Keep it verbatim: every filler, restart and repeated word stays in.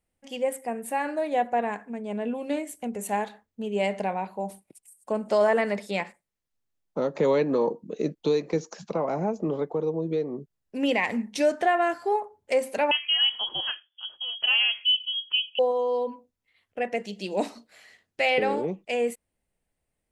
Aquí descansando ya para mañana lunes empezar mi día de trabajo con toda la energía. Ah, qué bueno. ¿Y tú en qué es que trabajas? No recuerdo muy bien. Mira, yo trabajo, es trabajo repetitivo, pero Sí. es